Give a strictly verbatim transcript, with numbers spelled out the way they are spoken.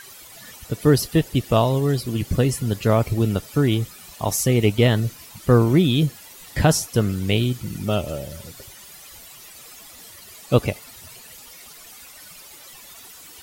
The first fifty followers will be placed in the draw to win the free, I'll say it again, free custom-made mug. Okay.